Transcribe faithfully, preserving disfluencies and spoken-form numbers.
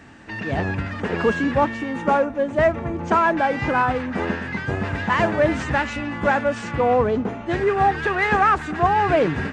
Yeah, because he watches Rovers every time they play. And when Smash and Grabber scoring, then you ought to hear us roaring.